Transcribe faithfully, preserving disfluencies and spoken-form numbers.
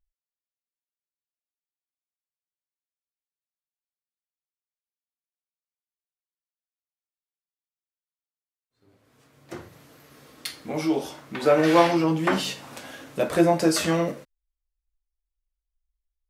Bonjour, nous allons voir aujourd'hui la présentation